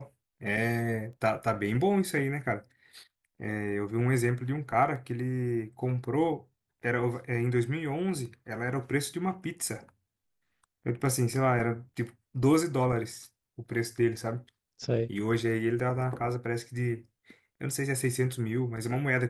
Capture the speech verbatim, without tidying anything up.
É, tá, tá bem bom isso aí, né, cara? É, eu vi um exemplo de um cara que ele comprou, era, o- é, em dois mil e onze, ela era o preço de uma pizza. Eu, tipo assim, sei lá, era tipo doze dólares o preço dele, sabe? Sei. E hoje aí ele tá na casa, parece que de, eu não sei se é seiscentos mil, mas é uma moeda